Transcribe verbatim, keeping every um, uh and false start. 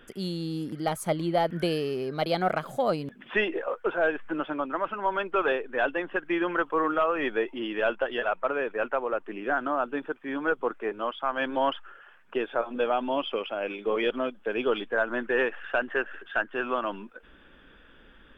y la salida de Mariano Rajoy. Sí, o sea, este, nos encontramos en un momento de, de alta incertidumbre por un lado y de, y de alta y a la par de, de alta volatilidad, ¿no? Alta incertidumbre porque no sabemos qué es a dónde vamos, o sea, el gobierno, te digo, literalmente Sánchez Sánchez lo nombró.